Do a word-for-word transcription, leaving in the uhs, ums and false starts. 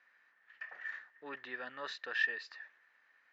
у девяносто шесть